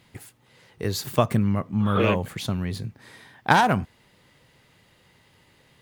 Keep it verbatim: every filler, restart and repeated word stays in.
is fucking Mur- Murdo for some reason. Adam.